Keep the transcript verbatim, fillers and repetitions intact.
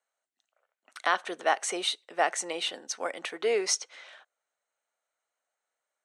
after the vaccination vaccinations were introduced,